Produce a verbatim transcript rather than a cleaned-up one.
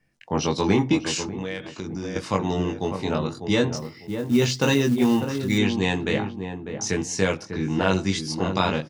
com os Jogos Olímpicos, uma época de Fórmula um com um final arrepiante e a estreia de um português na N B A. Sendo certo que nada disto se compara